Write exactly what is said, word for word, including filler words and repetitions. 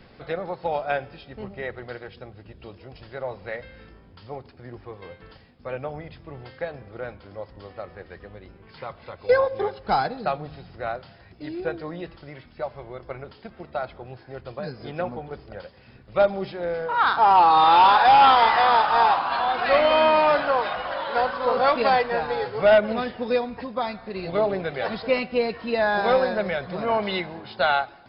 Ok, não vou só antes, e porque é a primeira vez que estamos aqui todos juntos, dizer ao Zé, vou-te pedir o favor, para não ires provocando durante o nosso levantar Zé Zé Camarinha, que sabe que está com eu a provocar? Está muito sossegado, e, e portanto eu ia-te pedir um especial favor para te portares como um senhor também mas e não como uma senhora. Vamos... Uh... Ah! Ah! Ah! Ah! Não, não! Não te correu bem, amigo. Vamos... Não lhe correu muito bem, querido. Correu lindamente. Mas quem é que é aqui a... Correu lindamente. O meu amigo está